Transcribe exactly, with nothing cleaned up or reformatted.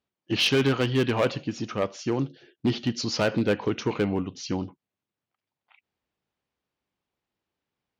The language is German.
Ich schildere hier die heutige Situation, nicht die zu Zeiten der Kulturrevolution.